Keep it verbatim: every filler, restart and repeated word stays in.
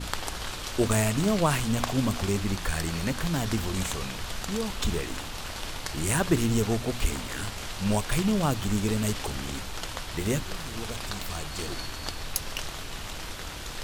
Ugayania wa hinya kuma kũrĩ thirikari nene kana devolution yokire rĩ? Yambĩrĩirie gũkũ Kenya mwaka-inĩ wa ngiri igĩrĩ na ikũmi rĩrĩa kũrehirwo gatiba njerũ.